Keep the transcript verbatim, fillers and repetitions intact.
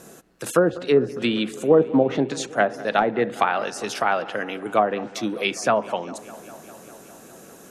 The first is the fourth motion to suppress that I did file as his trial attorney regarding to a cell phone.